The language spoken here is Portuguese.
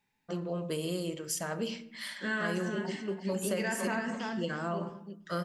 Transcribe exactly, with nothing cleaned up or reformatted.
em bombeiro, sabe? Ah, Aí o sim. outro consegue ser Engraçado, sabe? policial.